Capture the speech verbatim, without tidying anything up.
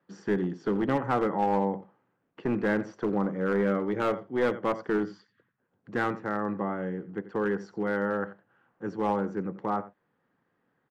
city. So we don't have it all condensed to one area. We have we have buskers downtown by Victoria Square, as well as in the Plaza